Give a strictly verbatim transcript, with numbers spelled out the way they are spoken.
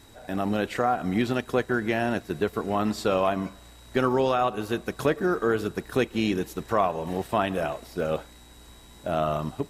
And I'm going to try, I'm using a clicker again. It's a different one, so I'm going to roll out, is it the clicker or is it the clicky that's the problem? We'll find out. So, um,